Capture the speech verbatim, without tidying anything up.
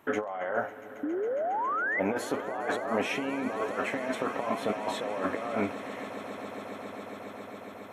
dryer, and this supplies our machine, both our transfer pumps and also our gun.